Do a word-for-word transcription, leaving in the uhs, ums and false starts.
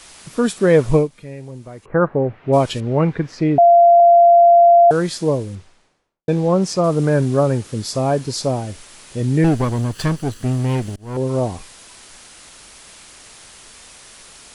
The first ray of hope came when, by careful watching, one could see very slowly. Then one saw the men running from side to side, and knew that an attempt was being made to roll her off.